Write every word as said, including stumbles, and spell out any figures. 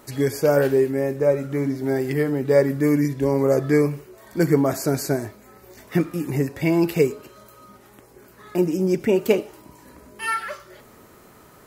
It's good Saturday, man. Daddy duties, man. You hear me? Daddy duties, doing what I do. Look at my son, son. Him eating his pancake. Ain't he eating your pancake?